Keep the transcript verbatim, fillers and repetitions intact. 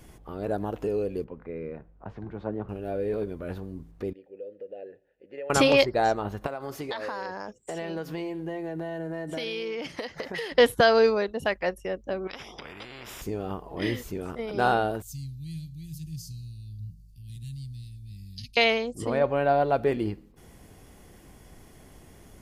A ver, a Marte duele porque hace muchos años que no la veo y me parece un peliculón total. Y tiene buena Sí, música además. Está la música de... ajá, En el sí. dos mil... Sí, está muy buena esa canción también. Buenísima, buenísima. Sí, Nada, sí, voy a, voy a hacer eso. Bailar y me, me, ok, me voy a sí. poner a ver la peli.